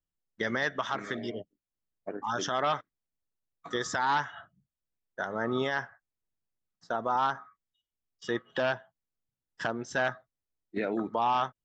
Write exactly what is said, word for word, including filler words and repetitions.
جماد بحرف الياء. عشرة، تسعة، تمانية، سبعة، ستة، خمسة، ياقوت. أربعة،